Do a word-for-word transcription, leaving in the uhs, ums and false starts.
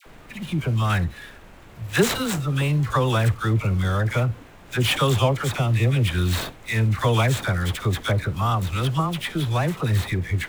Keep in mind, this is the main pro-life group in America that shows ultrasound images in pro-life centers to expectant moms. And those moms choose life when they see a picture